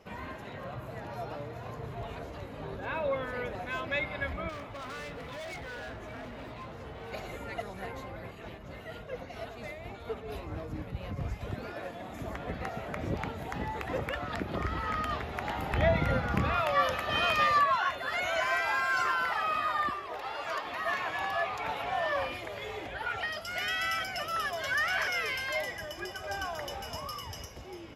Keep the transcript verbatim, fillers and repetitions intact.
Bauer now making a move behind Jaeger. That girl actually Jaeger, Bauer,